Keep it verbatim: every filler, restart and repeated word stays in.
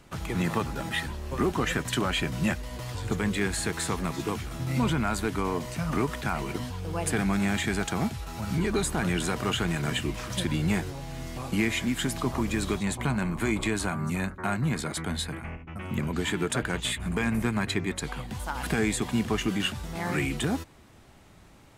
Nie poddam się. Brooke oświadczyła się mnie. To będzie seksowna budowla. Może nazwę go Brooke Tower. Ceremonia się zaczęła? Nie dostaniesz zaproszenia na ślub, czyli nie. Jeśli wszystko pójdzie zgodnie z planem, wyjdzie za mnie, a nie za Spencera. Nie mogę się doczekać. Będę na ciebie czekał. W tej sukni poślubisz Ridge'a?